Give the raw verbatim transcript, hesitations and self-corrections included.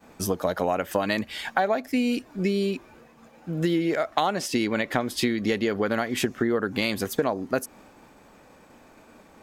look like a lot of fun. And I like the the the uh, honesty when it comes to the idea of whether or not you should pre-order games. That's been a that's